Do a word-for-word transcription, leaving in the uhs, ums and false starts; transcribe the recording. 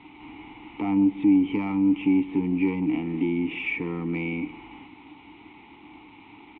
Tan Sui Hyang, Ji Sun Jun, and Lee Shermay.